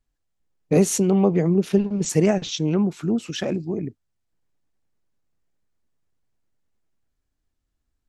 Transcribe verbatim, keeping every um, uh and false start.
تحس ان هم بيعملوا فيلم سريع عشان يلموا فلوس وشقلب وقلب.